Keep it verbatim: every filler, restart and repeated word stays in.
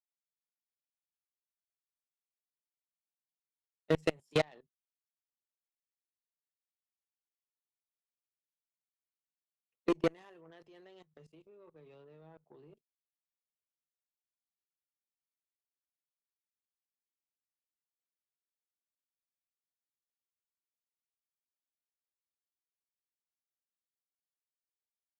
Esencial. ¿Y tienes alguna tienda en específico que yo deba acudir?